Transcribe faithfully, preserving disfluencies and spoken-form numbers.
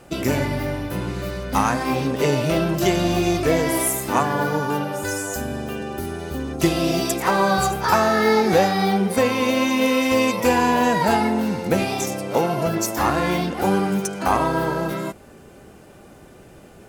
Ein in jedes Haus, geht auf allen Wegen mit und ein und aus.